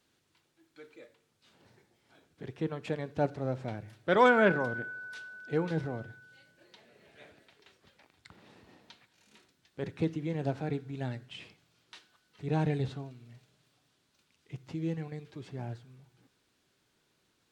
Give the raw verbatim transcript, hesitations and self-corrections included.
Perché? Perché non c'è nient'altro da fare. Però è un errore, è un errore. Perché ti viene da fare i bilanci, tirare le somme, e ti viene un entusiasmo